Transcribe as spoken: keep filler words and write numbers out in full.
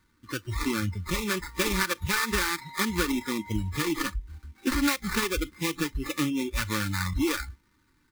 Such as Sierra Entertainment, they had it planned out and ready for implementation. This is not to say that the project was only ever an idea.